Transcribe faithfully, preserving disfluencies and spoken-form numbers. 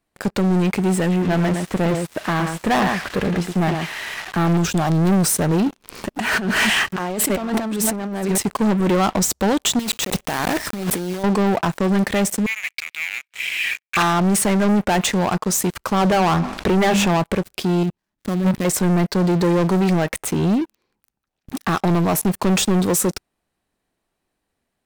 k tomu niekedy zažívame stres a strach, ktoré by sme a možno ani nemuseli. A ja si pamätám, že si nám na výcviku hovorila o spoločných črtách medzi jogou a Feldenkraisovou metodou. A mne sa aj veľmi páčilo, ako si vkladala, prinášala prvky Feldenkraisovej metódy do jogových lekcií. A ono vlastne v končnom dôsledku